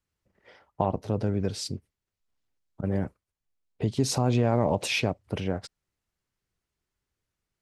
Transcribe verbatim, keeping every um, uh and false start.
Artırabilirsin. Hani peki sadece yani atış yaptıracaksın.